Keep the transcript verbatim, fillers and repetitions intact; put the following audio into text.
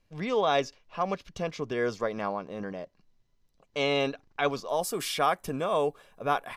realize how much potential there is right now on the internet. And I was also shocked to know about